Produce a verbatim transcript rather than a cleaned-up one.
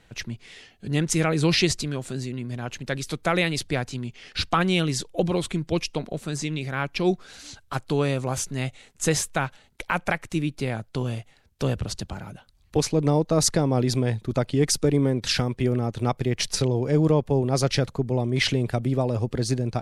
Nemci hrali so šiestimi ofenzívnymi hráčmi, takisto Taliani s piatimi, Španieli s obrovským počtom ofenzívnych hráčov a to je vlastne cesta k atraktivite a to je, to je proste paráda. Posledná otázka, mali sme tu taký experiment, šampionát naprieč celou Európou. Na začiatku bola myšlienka bývalého prezidenta